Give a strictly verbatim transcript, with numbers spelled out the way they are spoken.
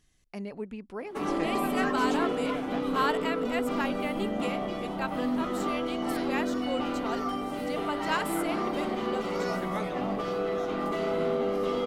And it would be Brayley's fiftieth उन्नीस सौ बारह में आर एम एस टाइटैनिक के एकटा प्रथम श्रेणीक स्क्वैश कोर्ट छल जे पचास सेंट में उपलब्ध छल।